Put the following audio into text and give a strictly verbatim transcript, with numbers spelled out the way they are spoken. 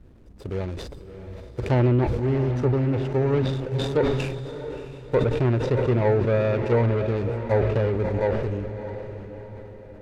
to be honest. They're kind of not really troubling the scorers as such, but they're kind of ticking over. Jonah are doing okay with the ball.